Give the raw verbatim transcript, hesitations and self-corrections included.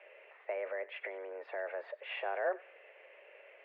favorite streaming service, Shudder.